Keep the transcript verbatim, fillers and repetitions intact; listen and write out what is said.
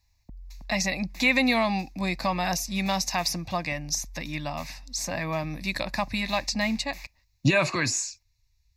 Excellent. Given you're on WooCommerce, you must have some plugins that you love. So um, have you got a couple you'd like to name check? Yeah, of course.